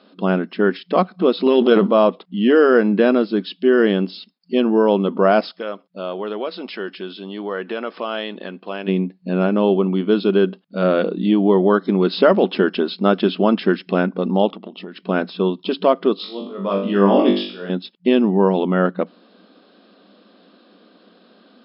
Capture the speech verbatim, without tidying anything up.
plant a church. Talk to us a little bit about your and Dena's experience in rural Nebraska, uh, where there wasn't churches, and you were identifying and planting. And I know when we visited, uh, you were working with several churches, not just one church plant, but multiple church plants. So just talk to us a little bit about your own experience in rural America.